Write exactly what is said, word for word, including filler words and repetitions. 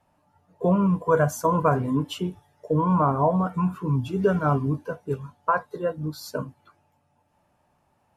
com um coração valente, com uma alma infundida na luta pela pátria do santo